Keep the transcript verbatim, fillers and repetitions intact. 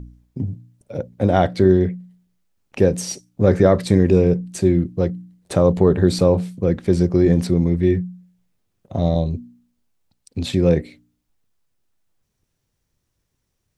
an actor gets like the opportunity to to like teleport herself like physically into a movie. Um, and she like